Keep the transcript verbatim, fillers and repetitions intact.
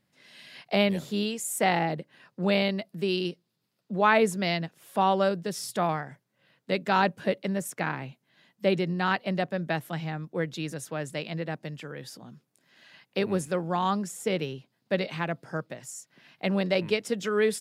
And yeah. he said when the wise men followed the star that God put in the sky, they did not end up in Bethlehem where Jesus was. They ended up in Jerusalem. It mm. was the wrong city, but it had a purpose. And when they mm. get to Jerusalem,